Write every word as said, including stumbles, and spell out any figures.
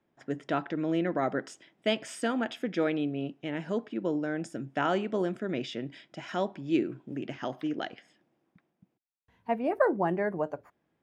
with Doctor Melina Roberts. Thanks so much for joining me, and I hope you will learn some valuable information to help you lead a healthy life. Have you ever wondered what the